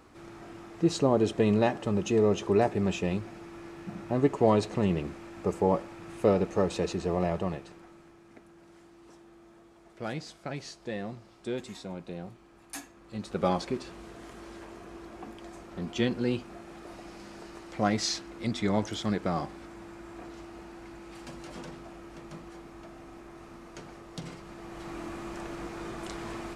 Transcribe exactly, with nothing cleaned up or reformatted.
This slide has been lapped on the geological lapping machine and requires cleaning before further processes are allowed on it. Place face down, dirty side down, into the basket and gently place into your ultrasonic bath.